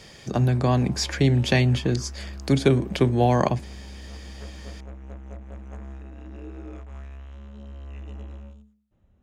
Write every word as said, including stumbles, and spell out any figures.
It's undergone extreme changes due to the war of